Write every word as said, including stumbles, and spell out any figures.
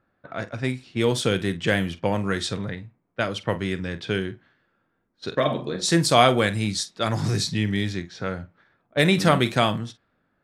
I, I think he also did James Bond recently. That was probably in there too. So Probably. Since I went, he's done all this new music. So anytime mm. he comes,